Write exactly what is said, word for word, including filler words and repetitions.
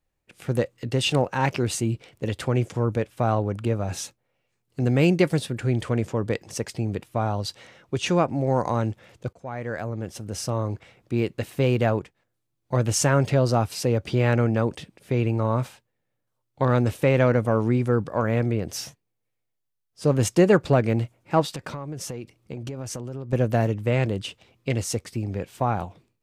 for the additional accuracy that a twenty-four bit file would give us. And the main difference between twenty-four bit and sixteen bit files would show up more on the quieter elements of the song, be it the fade out, or the sound tails off, say, a piano note fading off, or on the fade out of our reverb or ambience. So this dither plugin helps to compensate and give us a little bit of that advantage in a sixteen bit file.